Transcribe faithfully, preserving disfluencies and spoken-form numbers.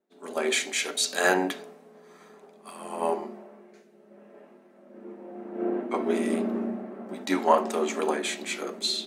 relationships end, um, but we we do want those relationships.